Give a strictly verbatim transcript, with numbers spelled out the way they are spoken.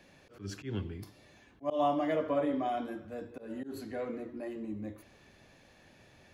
for the Skeeland meet? Well, um, I got a buddy of mine that, that uh, years ago nicknamed me Mick